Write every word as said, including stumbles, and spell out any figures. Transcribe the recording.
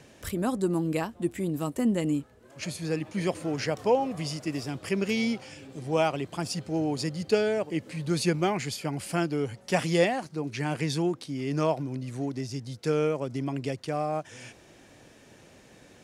Primeur de manga depuis une vingtaine d'années. Je suis allé plusieurs fois au Japon, visiter des imprimeries, voir les principaux éditeurs. Et puis deuxièmement, je suis en fin de carrière, donc j'ai un réseau qui est énorme au niveau des éditeurs, des mangakas.